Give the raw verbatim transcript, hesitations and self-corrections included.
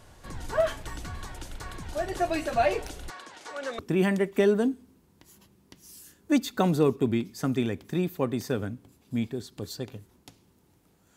Ha? Pwede sabay-sabay? three hundred Kelvin, which comes out to be something like three hundred forty-seven meters per second.